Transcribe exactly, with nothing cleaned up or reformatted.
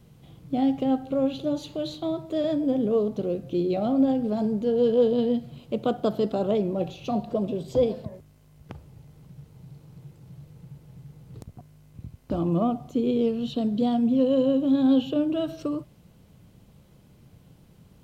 Y'a qu'approche la soixantaine, l'autre qui en a vingt-deux. Et pas tout à fait pareil, moi je chante comme je sais. Sans mentir, j'aime bien mieux un jeune fou